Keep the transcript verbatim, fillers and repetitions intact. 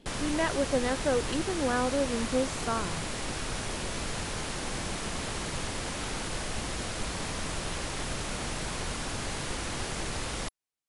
He met with an echo even louder than his sigh.